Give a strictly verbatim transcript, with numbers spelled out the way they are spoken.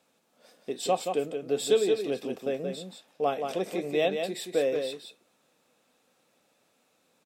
It's often the silliest little things, like clicking the empty space